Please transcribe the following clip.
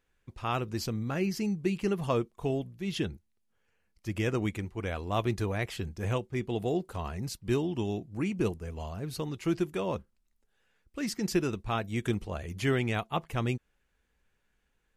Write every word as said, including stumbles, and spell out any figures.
part of this amazing beacon of hope called Vision. Together we can put our love into action to help people of all kinds build or rebuild their lives on the truth of God. Please consider the part you can play during our upcoming